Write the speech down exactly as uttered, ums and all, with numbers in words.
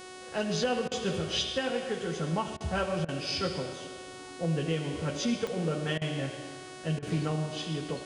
En zelfs te versterken tussen machthebbers en sukkels om de democratie te ondermijnen en de financiën tot